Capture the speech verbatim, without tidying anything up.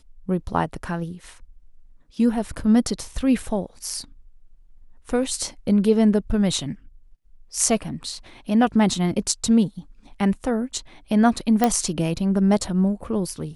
replied the Caliph. "You have committed three faults. First, in giving the permission. Second, in not mentioning it to me. And third, in not investigating the matter more closely.